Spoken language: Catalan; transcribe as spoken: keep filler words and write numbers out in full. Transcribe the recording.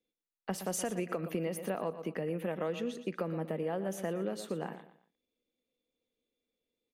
Es fa servir com finestra òptica d'infrarojos i com material de cèl·lula solar.